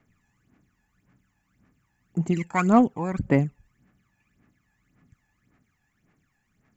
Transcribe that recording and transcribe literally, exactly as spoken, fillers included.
Телеканал о эр тэ.